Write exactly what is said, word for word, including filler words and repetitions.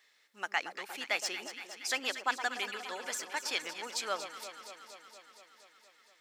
mà cả yếu tố phi tài chính. Doanh nghiệp quan tâm đến yếu tố về sự phát triển về môi trường,